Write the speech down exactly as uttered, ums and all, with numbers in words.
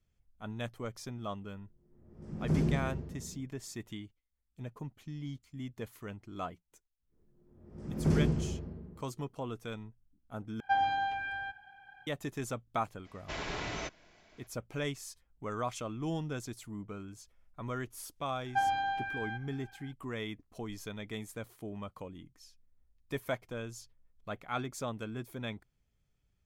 and networks in London, I began to see the city in a completely different light. It's rich, cosmopolitan, and l- yet it is a battleground. It's a place where Russia launders its rubles and where its spies deploy military-grade poison against their former colleagues, defectors like Alexander Litvinenko